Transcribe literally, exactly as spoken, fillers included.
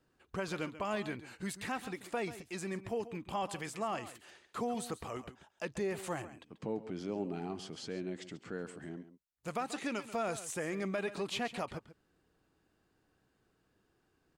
President Biden, whose Catholic faith is an important part of his life, calls the Pope a dear friend. The Pope is ill now, so say an extra prayer for him. The Vatican at first saying a medical checkup